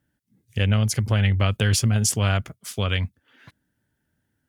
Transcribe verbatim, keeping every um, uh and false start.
Yeah, no one's complaining about their cement slab flooding.